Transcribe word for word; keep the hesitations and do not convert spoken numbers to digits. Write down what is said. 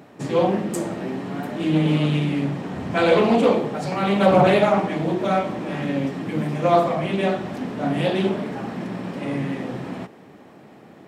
Y me alegro mucho, hace una linda pareja, me gusta, eh, bienvenido a la familia, Danieli.